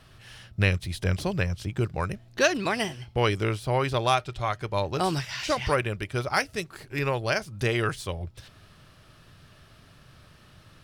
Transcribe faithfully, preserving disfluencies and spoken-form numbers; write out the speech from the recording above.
Nancy Stenzel. Nancy, good morning. Good morning. Boy, there's always a lot to talk about. Let's oh my gosh, jump yeah. right in because I think, you know, last day or so,